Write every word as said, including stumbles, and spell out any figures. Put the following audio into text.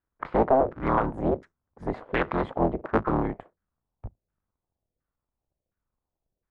Oder, wie man sieht, sich wirklich um die Kuh bemüht.